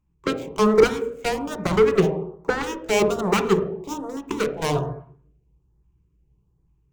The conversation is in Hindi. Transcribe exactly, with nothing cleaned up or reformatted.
कुछ अंग्रेज सैन्य बलों ने कोई काबू मंद की नीति अपनाई।